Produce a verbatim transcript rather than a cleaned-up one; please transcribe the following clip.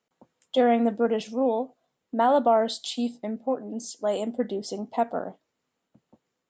During the British rule, Malabar's chief importance lay in producing pepper.